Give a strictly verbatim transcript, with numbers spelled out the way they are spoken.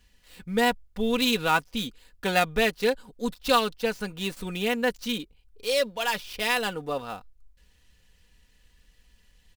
में पूरी राती क्लबै च उच्चा-उच्चा संगीत सुनियै नच्ची। एह् बड़ा शैल अनुभव हा।